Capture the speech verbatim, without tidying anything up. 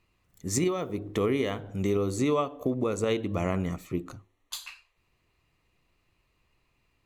Ziwa Victoria ndilo ziwa kubwa zaidi barani Afrika.